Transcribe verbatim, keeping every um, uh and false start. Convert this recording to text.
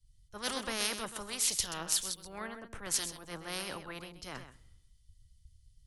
The little babe of Felicitas was born in the prison where they lay awaiting death.